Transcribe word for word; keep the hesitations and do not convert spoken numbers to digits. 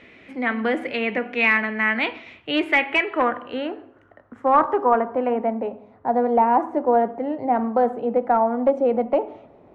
Numbers ഏതൊക്കെയാണെന്നാണ്. ഈ second കോ ഈ fourth കോളത്തിൽ ഏതുണ്ട്, അഥവാ ലാസ്റ്റ് കോളത്തിൽ നമ്പേഴ്സ് ഇത് കൗണ്ട് ചെയ്തിട്ട്